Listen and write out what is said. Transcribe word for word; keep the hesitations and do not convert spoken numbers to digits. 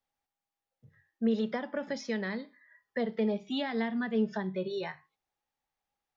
Militar profesional, pertenecía al arma de infantería.